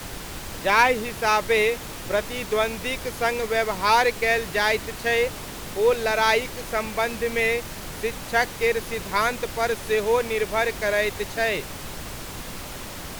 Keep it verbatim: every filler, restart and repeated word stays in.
जाहि हिसाबे प्रतिद्वन्द्वीक सङ्ग व्यवहार कयल जाइत छै ओ लड़ाइक सम्बन्धमे शिक्षक केर सिद्धान्तपर सेहो निर्भर करैत छै।